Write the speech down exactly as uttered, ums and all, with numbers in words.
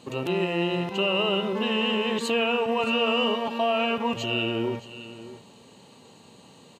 我的你真理，千万人还不知。